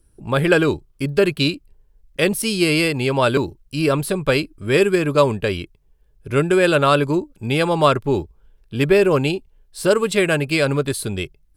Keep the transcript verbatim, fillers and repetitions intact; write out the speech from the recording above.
మహిళలు ఇద్దరికీ ఎన్సిఏఏ నియమాలు ఈ అంశంపై వేర్వేరుగా ఉంటాయి, రెండువేల నాలుగు నియమ మార్పు లిబేరోని సర్వ్ చేయడానికి అనుమతిస్తుంది.